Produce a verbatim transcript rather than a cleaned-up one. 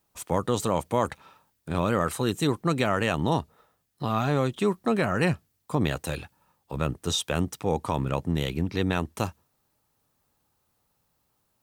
Straffbart og straffbart. Vi har i hvert fall ikke gjort noe gærlig ennå. Nei, vi har ikke gjort noe gærlig, kom jeg til, og ventet spent på hva kameraten egentlig mente.